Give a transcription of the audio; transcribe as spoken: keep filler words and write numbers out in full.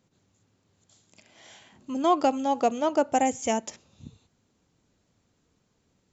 много много много поросят